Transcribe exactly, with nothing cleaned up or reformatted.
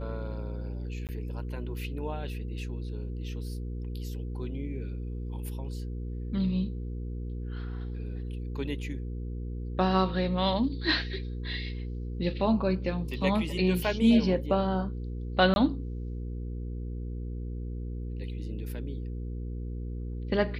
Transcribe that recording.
Euh, je fais le gratin dauphinois, je fais des choses, des choses qui sont connues euh, en France. Mhm. Euh, tu- connais-tu? Pas vraiment. J'ai pas encore été en C'est de la France cuisine et de famille, ici, on va j'ai dire. pas. Pardon? De la cuisine de famille. C'est la